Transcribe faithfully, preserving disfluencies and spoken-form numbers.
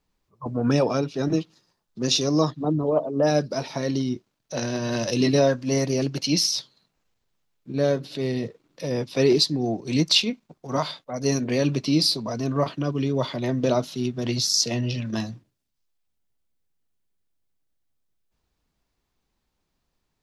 أربعمية وألف يعني. ماشي، يلا. من هو اللاعب الحالي آه اللي لعب لريال بيتيس؟ لعب في آه فريق اسمه إليتشي، وراح بعدين ريال بيتيس، وبعدين راح نابولي، وحاليا بيلعب في باريس سان جيرمان.